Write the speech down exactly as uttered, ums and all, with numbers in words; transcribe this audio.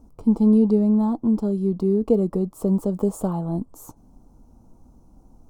Continue doing that until you do get a good sense of the silence.